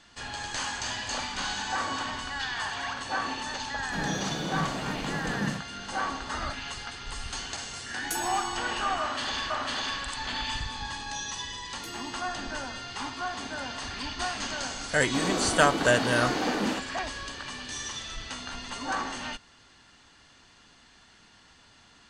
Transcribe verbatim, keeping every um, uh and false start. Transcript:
Alright, you can stop that now.